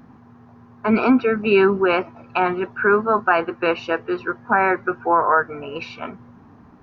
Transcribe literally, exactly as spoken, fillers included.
An interview with and approval by the bishop is required before ordination.